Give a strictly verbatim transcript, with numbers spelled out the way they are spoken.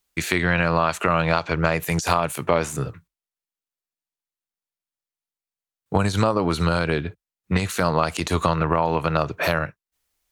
figure in her life growing up had made things hard for both of them. When his mother was murdered, Nick felt like he took on the role of another parent.